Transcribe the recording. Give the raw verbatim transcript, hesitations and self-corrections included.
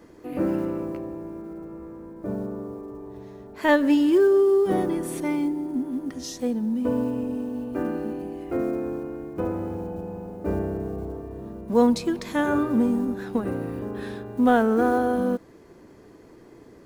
Have you anything to say to me? Won't you tell me where my love